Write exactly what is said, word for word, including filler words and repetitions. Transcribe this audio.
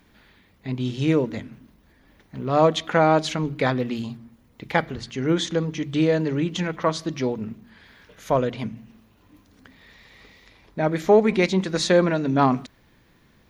And he healed them. And large crowds from Galilee, Decapolis, Jerusalem, Judea, and the region across the Jordan followed him. Now, before we get into the Sermon on the Mount,